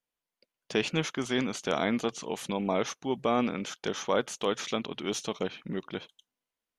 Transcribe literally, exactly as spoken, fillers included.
Technisch gesehen ist der Einsatz auf Normalspurbahnen in der Schweiz, Deutschland und Österreich möglich.